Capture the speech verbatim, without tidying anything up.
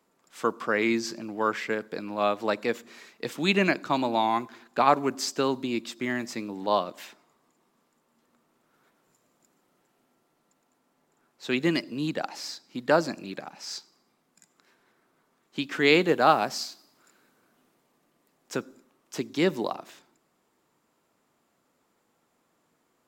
for praise and worship and love. Like if if we didn't come along, God would still be experiencing love. So he didn't need us. He doesn't need us. He created us to, to give love.